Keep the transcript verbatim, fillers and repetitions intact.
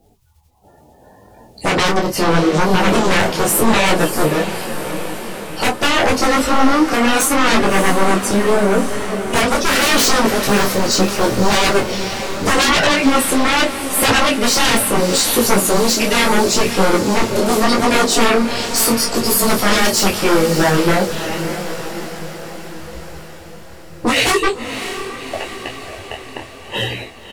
Ya ben de bitiriyorum. Onları illa kesin vardır tabii. Hatta o telefonun kamerası vardı bana, ben hatırlıyorum. Bendeki her şeyin fotoğrafını çekiyordum. Yani bana ölmesinler, seramik bir şey asılmış, süs asılmış, gidiyorum onu çekiyorum. Buzdolabını açıyorum, süt kutusunu falan çekiyorum böyle.